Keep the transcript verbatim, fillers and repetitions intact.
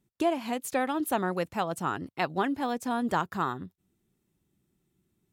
Get a head start on summer with Peloton at one peloton dot com.